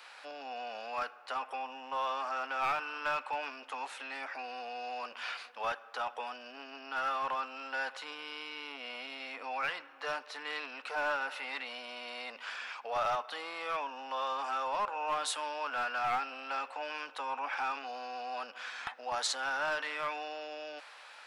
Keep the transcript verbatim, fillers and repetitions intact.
واتقوا الله لعلكم تفلحون واتقوا النار التي أعدت للكافرين وأطيعوا الله والرسول لعلكم ترحمون وسارعوا